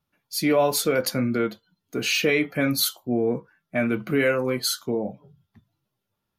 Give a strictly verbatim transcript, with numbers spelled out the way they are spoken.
She also attended the Shey Pen School and the Brearley School.